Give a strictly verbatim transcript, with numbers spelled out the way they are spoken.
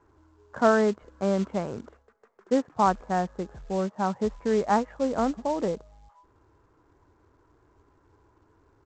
Courage and Change. This podcast explores how history actually unfolded